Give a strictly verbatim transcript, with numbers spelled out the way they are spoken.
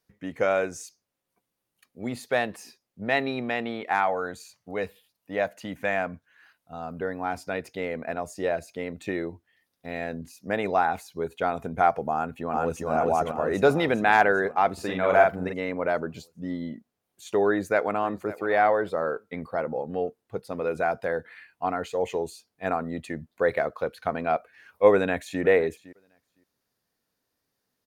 because we spent many, many hours with the F T fam um, during last night's game, N L C S game two, and many laughs with Jonathan Papelbon. If you want to listen to that watch party, it doesn't even matter. Obviously, you know what happened in the game, whatever. Just the stories that went on for three hours are incredible, and we'll put some of those out there on our socials and on YouTube. Breakout clips coming up over the next few days.